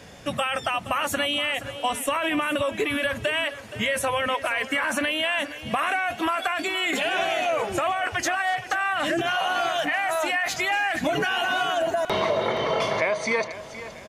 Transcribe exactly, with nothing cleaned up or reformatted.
Card का पास नहीं है और स्वाभिमान को गिरवी रखते हैं, ये सवर्णों का इतिहास नहीं है। भारत माता की सवर्ण पिछड़ा एकता, एस सी एस टी मुर्दाबाद।